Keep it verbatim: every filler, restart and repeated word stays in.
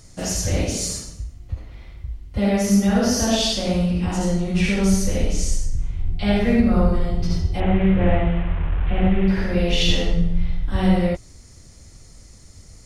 of space. There is no such thing as a neutral space. Every moment, every breath, every creation, either